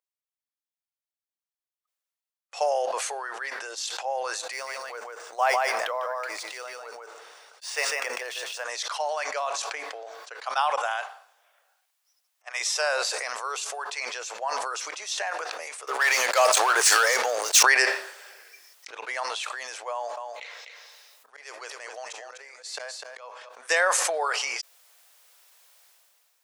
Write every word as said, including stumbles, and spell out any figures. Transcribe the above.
Paul, before we read this, Paul is dealing with, with light and dark. He's dealing with sin conditions, and he's calling God's people to come out of that. And he says in verse fourteen, just one verse, would you stand with me for the reading of God's word if you're able? Let's read it. It'll be on the screen as well. Read it with me, won't you? Go. Therefore he